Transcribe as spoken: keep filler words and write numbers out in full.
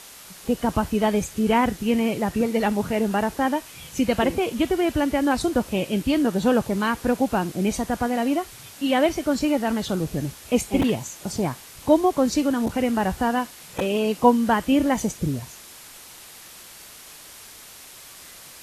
qué capacidad de estirar tiene la piel de la mujer embarazada. Si te parece, sí. yo te voy planteando asuntos que entiendo que son los que más preocupan en esa etapa de la vida y a ver si consigues darme soluciones. Estrías, o sea, ¿cómo consigue una mujer embarazada eh, combatir las estrías?